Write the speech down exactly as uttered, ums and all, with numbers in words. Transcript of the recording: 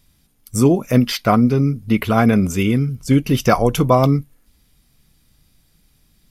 So entstanden die kleinen Seen südlich der Autobahn